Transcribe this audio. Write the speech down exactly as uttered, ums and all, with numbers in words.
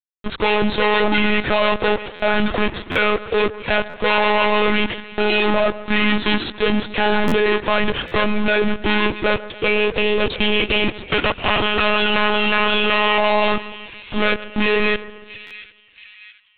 Sponsor we carpet and quick barefoot category. All what resistance can they find from men who left their gates to the power? Let me